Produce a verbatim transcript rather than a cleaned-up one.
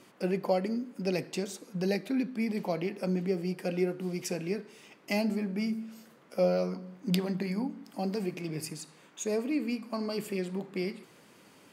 recording the lectures. The lecture will be pre-recorded uh, maybe a week earlier or two weeks earlier, and will be uh, given to you on the weekly basis. So every week on my Facebook page